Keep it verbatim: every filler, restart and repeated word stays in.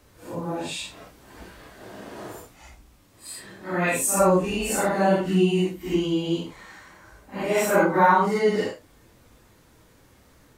Oh gosh. Alright, so these are going to be the, I guess, a rounded